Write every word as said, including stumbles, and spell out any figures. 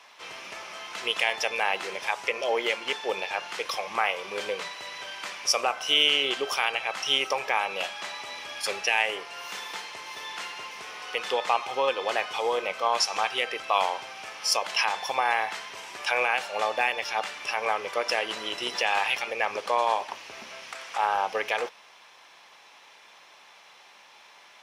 มีการจำหน่ายอยู่นะครับเป็น โอ อี เอ็ม ญี่ปุ่นนะครับเป็นของใหม่มือหนึ่งสำหรับที่ลูกค้านะครับที่ต้องการเนี่ยสนใจเป็นตัวปั๊ม power หรือว่า แร็ค power เนี่ยก็สามารถที่จะติดต่อสอบถามเข้ามาทางร้านของเราได้นะครับทางเราเนี่ยก็จะยินดีที่จะให้คำแนะนำแล้วก็บริการลูก